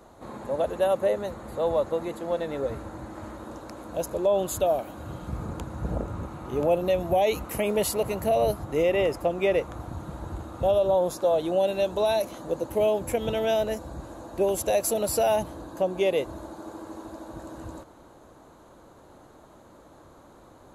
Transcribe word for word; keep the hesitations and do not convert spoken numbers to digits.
Don't got the down payment? So what? Go get you one anyway. That's the Lone Star. You want in them white, creamish looking color? There it is. Come get it. Another Lone Star. You want in them black with the chrome trimming around it? Dual stacks on the side? Come get it.